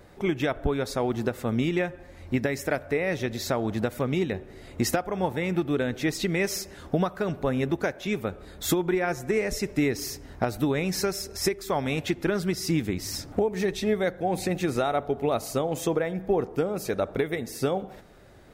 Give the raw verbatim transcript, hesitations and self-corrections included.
Núcleo de Apoio à Saúde da Família e da Estratégia de Saúde da Família está promovendo durante este mês uma campanha educativa sobre as D S Ts, as doenças sexualmente transmissíveis. O objetivo é conscientizar a população sobre a importância da prevenção